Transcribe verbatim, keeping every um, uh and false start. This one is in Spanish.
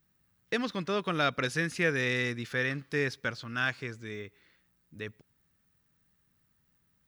Hemos contado con la presencia de diferentes personajes de, de